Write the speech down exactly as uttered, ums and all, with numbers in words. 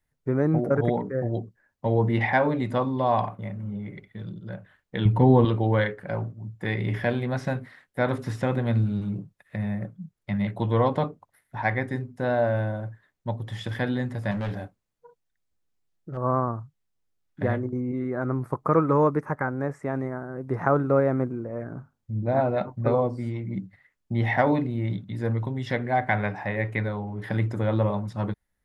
بما ان انت هو قريت هو الكتاب. هو هو بيحاول يطلع يعني ال- القوة اللي جواك، أو ت- يخلي مثلا تعرف تستخدم ال آه، يعني قدراتك في حاجات أنت ما كنتش تخيل إن أنت تعملها. اه، يعني فاهم؟ انا مفكره اللي هو بيضحك على الناس، يعني بيحاول اللي هو يعمل آه، لا حاجة لا، ده هو وخلاص. بي بي- بيحاول ي- زي ما يكون بيشجعك على الحياة كده، ويخليك تتغلب على مصاعب